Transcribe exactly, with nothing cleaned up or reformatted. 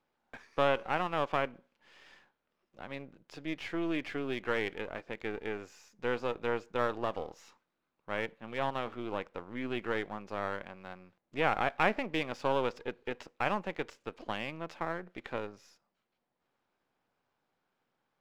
But I don't know if I'd. I mean, to be truly, truly great, it, I think it is there's a there's there are levels, right? And we all know who like the really great ones are. And then yeah, I, I think being a soloist, it, it's I don't think it's the playing that's hard, because